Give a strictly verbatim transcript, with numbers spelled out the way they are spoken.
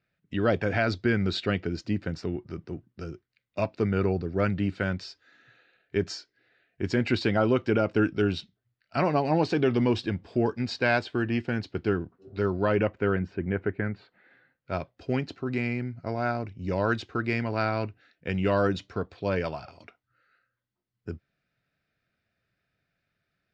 you're right. That has been the strength of this defense, the, the, the, the up the middle, the run defense. It's, it's interesting. I looked it up. There, there's, I don't know. I don't want to say they're the most important stats for a defense, but they're, they're right up there in significance. Uh, points per game allowed, yards per game allowed, and yards per play allowed.